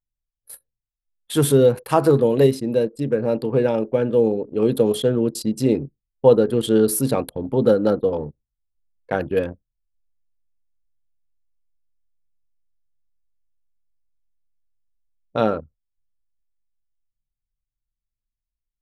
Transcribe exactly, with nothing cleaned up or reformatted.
就是他这种类型的，基本上都会让观众有一种身如其境，或者就是思想同步的那种感觉。嗯，